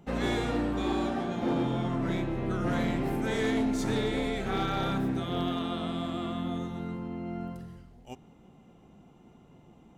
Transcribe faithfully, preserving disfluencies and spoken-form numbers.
In the glory, great things he hath done.